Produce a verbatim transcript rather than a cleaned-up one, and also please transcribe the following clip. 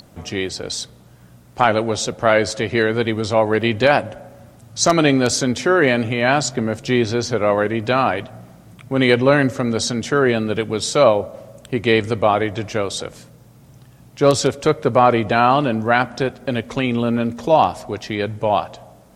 Jesus. Pilate was surprised to hear that he was already dead. Summoning the centurion, he asked him if Jesus had already died. When he had learned from the centurion that it was so, he gave the body to Joseph. Joseph took the body down and wrapped it in a clean linen cloth which he had bought.